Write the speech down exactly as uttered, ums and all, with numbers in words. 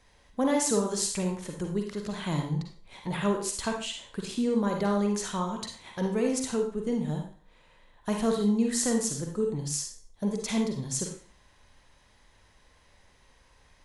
When I saw the strength of the weak little hand, and how its touch could heal my darling's heart and raised hope within her, I felt a new sense of the goodness and the tenderness of